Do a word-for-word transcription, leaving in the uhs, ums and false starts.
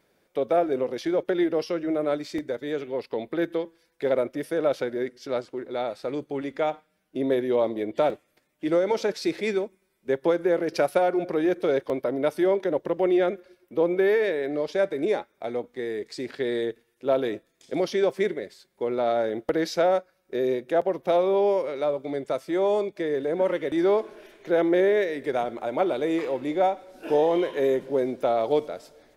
total de los residuos peligrosos y un análisis de riesgos completo que garantice la, la, la salud pública y medioambiental. Y lo hemos exigido después de rechazar un proyecto de descontaminación que nos proponían donde no se atenía a lo que exige la ley. Hemos sido firmes con la empresa eh, que ha aportado la documentación que le hemos requerido, créanme, y que además la ley obliga con eh, cuentagotas.